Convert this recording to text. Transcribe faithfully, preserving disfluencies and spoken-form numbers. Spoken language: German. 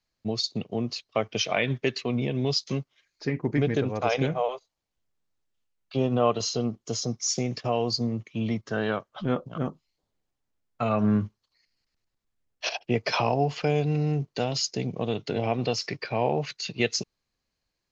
mussten und praktisch einbetonieren mussten Zehn mit Kubikmeter dem war das, Tiny gell? House. Genau, das sind, das sind zehntausend Liter, ja. Ja, Ja. ja. Ähm, wir kaufen das Ding oder wir haben das gekauft. Jetzt